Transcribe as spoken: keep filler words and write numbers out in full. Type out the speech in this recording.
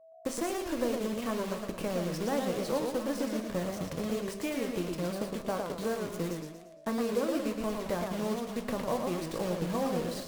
The same pervading canon of precarious leisure is also visibly present in the exterior details of the Dutch observances, and need only be pointed out in order to become obvious to all beholders.